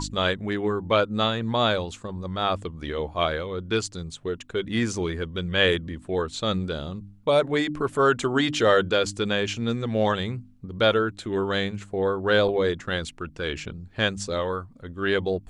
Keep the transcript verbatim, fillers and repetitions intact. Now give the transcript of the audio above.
Last night we were but nine miles from the mouth of the Ohio, a distance which could easily have been made before sundown, but we preferred to reach our destination in the morning, the better to arrange for railway transportation, hence our agreeable